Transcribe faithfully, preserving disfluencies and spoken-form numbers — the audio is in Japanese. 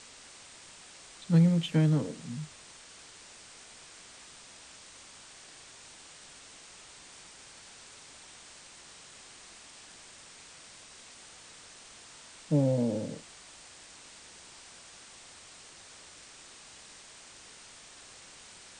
つなぎも嫌いなの？おー。